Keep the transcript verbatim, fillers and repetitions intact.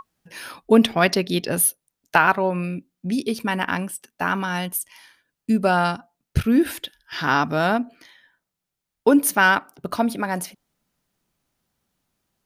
Und heute geht es darum, wie ich meine Angst damals überprüft habe. Und zwar bekomme ich immer ganz viel